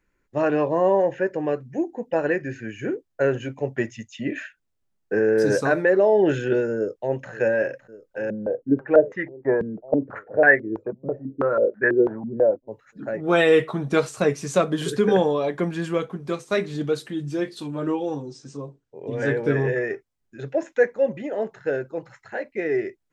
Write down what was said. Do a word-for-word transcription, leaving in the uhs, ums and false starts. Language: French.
Valorant, en fait, on m'a beaucoup parlé de ce jeu, un jeu compétitif, C'est euh, un ça. mélange euh, entre euh, euh, le classique euh, Counter-Strike, je ne sais pas si tu as déjà joué à Counter-Strike. Ouais, Counter-Strike, c'est ça. Mais justement, euh, comme j'ai joué à Counter-Strike, j'ai basculé direct sur Valorant, c'est ça. Ouais, Exactement. ouais. Je pense que c'est un combi entre euh, Counter-Strike et